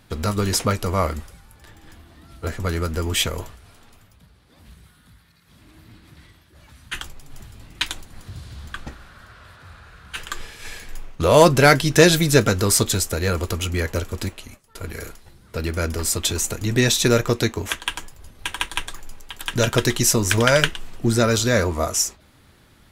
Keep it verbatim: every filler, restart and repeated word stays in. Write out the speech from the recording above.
Dawno nie smajtowałem. Ale chyba nie będę musiał. No, dragi też widzę będą soczyste, nie? No bo to brzmi jak narkotyki. To nie, to nie będą soczyste. Nie bierzcie narkotyków. Narkotyki są złe, uzależniają was.